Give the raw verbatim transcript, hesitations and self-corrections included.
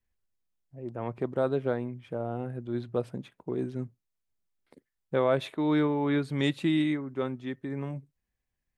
Aí dá uma quebrada já, hein? Já reduz bastante coisa. Eu acho que o Will o Will Smith e o John Depp não